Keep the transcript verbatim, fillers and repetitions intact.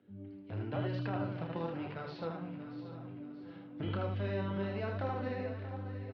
Y anda descalza por mi casa, un café a media tarde.